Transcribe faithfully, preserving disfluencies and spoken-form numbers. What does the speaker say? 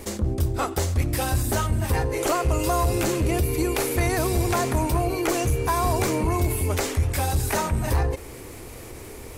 huh, because I'm happy. Clap along if you feel like a room without a roof, because I'm happy.